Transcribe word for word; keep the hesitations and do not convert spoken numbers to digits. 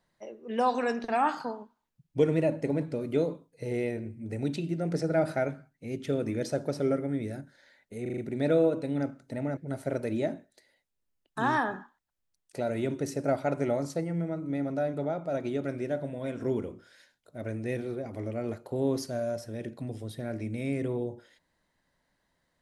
logro en trabajo. Bueno, mira, te comento, yo eh, de muy chiquitito empecé a trabajar, he hecho diversas cosas a lo largo de mi vida. Eh, primero tengo una, tenemos una, una ferretería y Ah, claro, yo empecé a trabajar de los once años, me, man- me mandaba mi papá para que yo aprendiera cómo es el rubro, aprender a valorar las cosas, saber cómo funciona el dinero.